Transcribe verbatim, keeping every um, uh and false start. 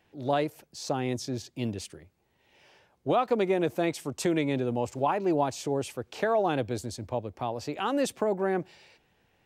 life sciences industry. Welcome again, and thanks for tuning into the most widely watched source for Carolina business and public policy. On this program,